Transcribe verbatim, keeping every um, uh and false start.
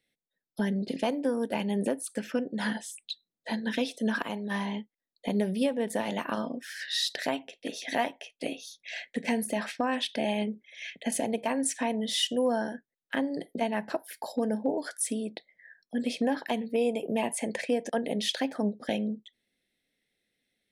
Und wenn du deinen Sitz gefunden hast, dann richte noch einmal deine Wirbelsäule auf, streck dich, reck dich. Du kannst dir auch vorstellen, dass du eine ganz feine Schnur an deiner Kopfkrone hochzieht und dich noch ein wenig mehr zentriert und in Streckung bringt.